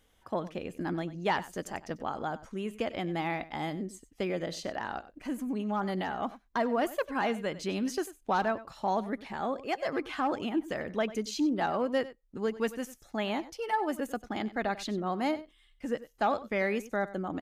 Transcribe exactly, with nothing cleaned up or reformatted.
cold case. And I'm like, yes, Detective Lala, please get in there and figure this shit out because we want to know. I was surprised that James just flat out called Raquel and that Raquel answered. Like, did she know that, like, was this planned? You know, was this a planned production moment? Because it felt very spur of the moment.